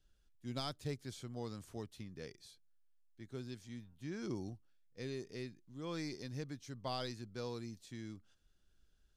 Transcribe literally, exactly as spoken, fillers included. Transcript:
do not take this for more than fourteen days. Because if you do, it, it really inhibits your body's ability to